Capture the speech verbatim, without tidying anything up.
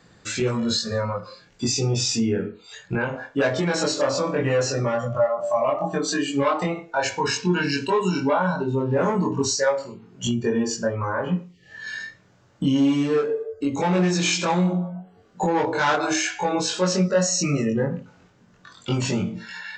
filme do cinema que se inicia, né? E aqui nessa situação eu peguei essa imagem para falar porque vocês notem as posturas de todos os guardas olhando para o centro de interesse da imagem e, e como eles estão colocados como se fossem pecinhas, né? Enfim,